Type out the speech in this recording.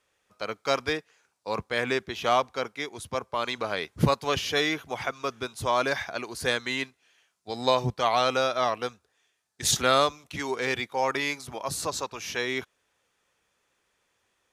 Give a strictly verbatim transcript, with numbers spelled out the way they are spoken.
तर्क कर दे और पहले पेशाब करके उस पर पानी बहाए। फतवा शेख मोहम्मद बिन सालेह अल उसैमीन वल्लाहु तआला आलम। इस्लाम क्यू ए रिकॉर्डिंग्स मुअस्ससतुश शेख